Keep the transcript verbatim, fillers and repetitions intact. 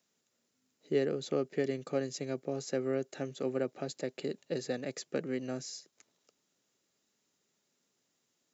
He had also appeared in court in Singapore several times over the past decade as an expert witness.